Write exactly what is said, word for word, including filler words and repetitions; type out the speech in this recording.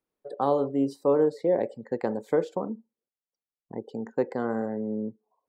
all of these photos here, I can click on the first one. I can click on